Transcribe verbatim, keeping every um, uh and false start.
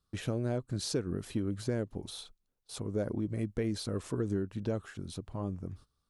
We shall now consider a few examples, so that we may base our further deductions upon them.